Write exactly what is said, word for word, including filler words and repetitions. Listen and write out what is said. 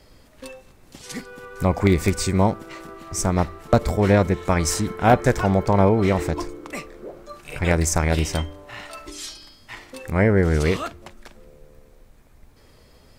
Donc oui, effectivement, ça m'a pas trop l'air d'être par ici. Ah, peut-être en montant là-haut, oui, en fait. Regardez ça, regardez ça. Oui, oui, oui, oui.